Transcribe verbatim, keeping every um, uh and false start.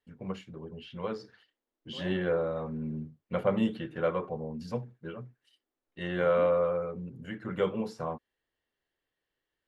Du coup, moi, je suis d'origine chinoise. Ouais. J'ai euh, ma famille qui était là-bas pendant dix ans déjà. Et Mmh mh. euh, vu que le Gabon, c'est un